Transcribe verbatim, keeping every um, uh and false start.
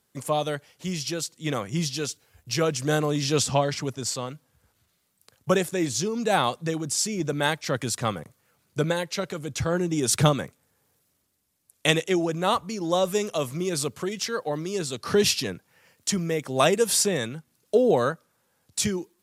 father. He's just, you know, he's just judgmental. He's just harsh with his son. But if they zoomed out, they would see the Mack truck is coming. The Mack truck of eternity is coming. And it would not be loving of me as a preacher or me as a Christian to make light of sin or to